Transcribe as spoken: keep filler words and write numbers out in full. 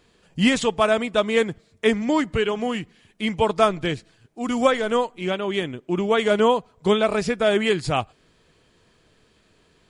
Y eso para mí también es muy, pero muy importante. Uruguay ganó y ganó bien. Uruguay ganó con la receta de Bielsa.